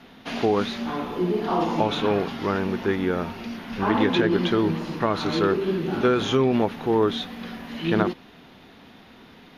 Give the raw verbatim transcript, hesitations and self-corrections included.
course. Also running with the uh, NVIDIA Tegra two processor. The zoom, of course, cannot